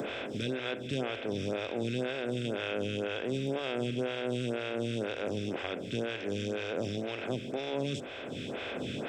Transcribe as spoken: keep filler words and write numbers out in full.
بل متعت هؤلاء وآباءهم حتى جاءهم الحق